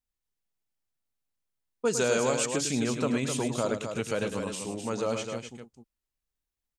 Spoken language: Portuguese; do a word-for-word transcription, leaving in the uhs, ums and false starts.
Pois é, eu acho que assim, eu também sou um cara que prefere a Zona Sul, mas eu acho que